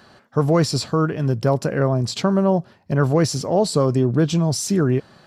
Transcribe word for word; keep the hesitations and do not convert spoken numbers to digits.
Her voice is heard in the Delta Airlines terminal, and her voice is also the original Siri.